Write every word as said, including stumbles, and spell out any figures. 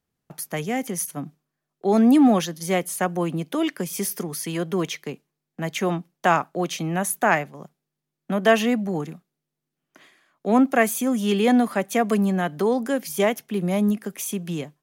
обстоятельствам он не может взять с собой не только сестру с ее дочкой, на чем та очень настаивала, но даже и Борю. Он просил Елену хотя бы ненадолго взять племянника к себе,